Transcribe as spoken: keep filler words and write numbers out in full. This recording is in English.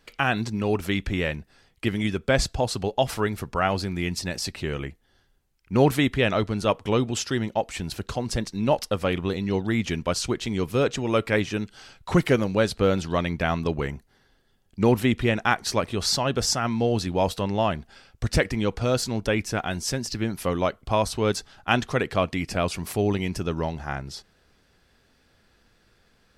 and NordVPN, giving you the best possible offering for browsing the internet securely. NordVPN opens up global streaming options for content not available in your region by switching your virtual location quicker than Wes Burns running down the wing. NordVPN acts like your cyber Sam Morsey whilst online, protecting your personal data and sensitive info like passwords and credit card details from falling into the wrong hands.